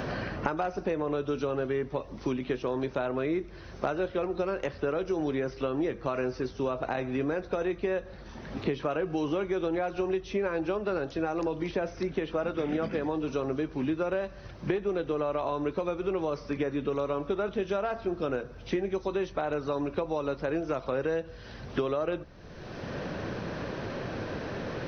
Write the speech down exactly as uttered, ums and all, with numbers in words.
هم بحث پیمان‌های دو جانبه پولی که شما می‌فرمایید، بعضی خیال می‌کنن اختراع جمهوری اسلامی کارنسی سواپ اگریمنت کاری که کشورهای بزرگ دنیا از جمله چین انجام دادن. چین الان ما بیش از سی کشور دنیا پیمان دو جانبه پولی داره، بدون دلار آمریکا و بدون واسطه‌گری دلار آمریکا داره تجارت می‌کنه. چینی که خودش بر از آمریکا بالاترین ذخایر دلار